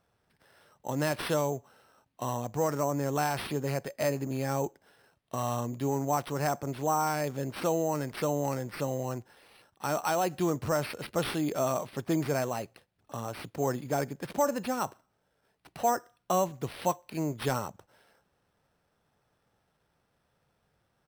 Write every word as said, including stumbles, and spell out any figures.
on that show. Uh, I brought it on there last year. They had to edit me out, um, doing Watch What Happens Live and so on and so on and so on. I, I like doing press, especially uh, for things that I like. Uh, support it. You got to get. It's part of the job. It's part of the fucking job.